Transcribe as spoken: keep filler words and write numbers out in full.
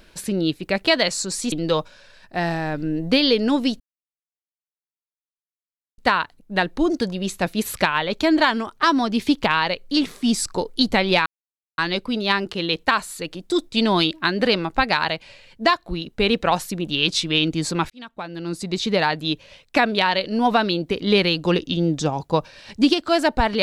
Significa che adesso si stanno ehm, delle novità dal punto di vista fiscale che andranno a modificare il fisco italiano e quindi anche le tasse che tutti noi andremo a pagare da qui per i prossimi dieci venti, insomma fino a quando non si deciderà di cambiare nuovamente le regole in gioco. Di che cosa parliamo?